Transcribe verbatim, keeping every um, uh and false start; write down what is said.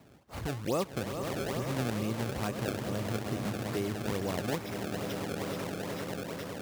Welcome. This is an amazing podcast, and I hope that you stay for a while more.